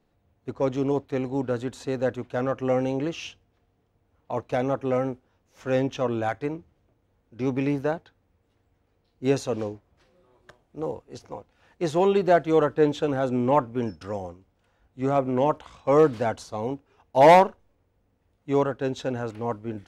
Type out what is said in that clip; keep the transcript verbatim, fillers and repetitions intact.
because you know Telugu, does it say that you cannot learn English or cannot learn French or Latin? Do you believe that? Yes or no? No, it is not. It is only that your attention has not been drawn. You have not heard that sound, or your attention has not been